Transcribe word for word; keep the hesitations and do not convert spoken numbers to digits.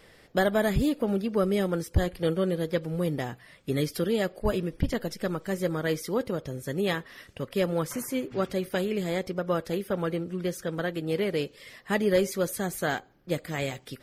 Barabara hii kwa mujibu wa meya wa manispaa ya Kinondoni Rajabu Mwenda ina historia ya kuwa imepita katika makazi ya marais wote wa Tanzania tokea muasisi wa taifa hili hayati baba wa taifa Mwalimu Julius Kambarage Nyerere hadi rais wa sasa Jakaya Kikwete.